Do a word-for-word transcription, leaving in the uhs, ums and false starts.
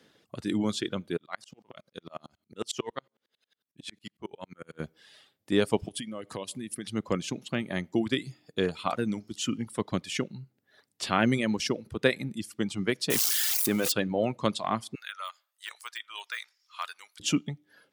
og det er uanset om det er light sodavand eller med sukker. Vi skal kigge på, om øh, det at få proteiner i kosten i forbindelse med konditionstræning er en god idé. Øh, har det nogen betydning for konditionen? Timing af motion på dagen i forbindelse med vægttab, det med at træne morgen kontra aften eller jævnt fordelt ud over dagen, har det nogen betydning?